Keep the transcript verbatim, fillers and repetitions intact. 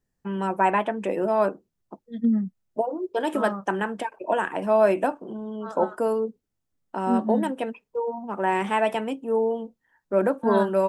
mà vài ba trăm triệu thôi. Ừ, ừ. Bốn tôi nói chung là Ờ, tầm năm trăm đổ lại thôi, đất ừ, ờ, thổ ờ. cư Ừ, bốn ừ. năm trăm mét vuông hoặc là hai ba trăm mét vuông, rồi đất vườn À, đồ